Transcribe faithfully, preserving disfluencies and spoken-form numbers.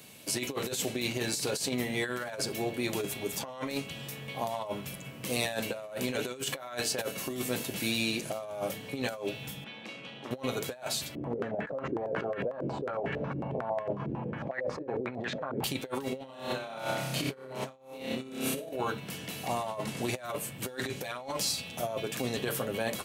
Ziegler, this will be his uh, senior year, as it will be with, with Tommy. Um, and, uh, you know, those guys have proven to be, uh, you know, one of the best in the country at our event. So, um, like I said, if we can just kind of keep everyone, uh, keep everyone healthy and move forward, um, we have very good balance uh, between the different event